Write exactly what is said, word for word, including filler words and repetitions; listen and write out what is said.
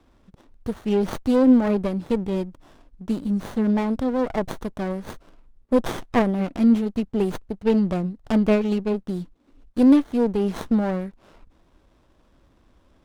to fear still more than he did the insurmountable obstacles which honor and duty placed between them and their liberty. In a few days more